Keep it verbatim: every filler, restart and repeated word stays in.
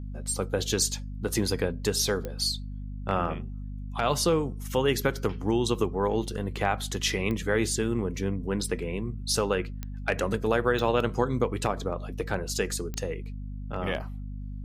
That's like that's just that seems like a disservice. Um, mm-hmm. I also fully expect the rules of the world in Caps to change very soon when June wins the game. So like I don't think the library is all that important, but we talked about like the kind of stakes it would take. Um, yeah.